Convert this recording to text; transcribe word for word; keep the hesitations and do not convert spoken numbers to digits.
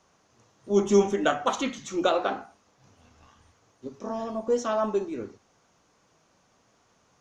Ujung fitnah pasti dijungkalkan. Ya prono kowe salam ping pira?